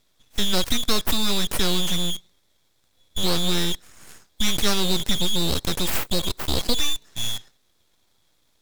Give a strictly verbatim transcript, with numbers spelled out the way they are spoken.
And I think that's a really challenging one where we encounter when people feel like they just love it for a hobby.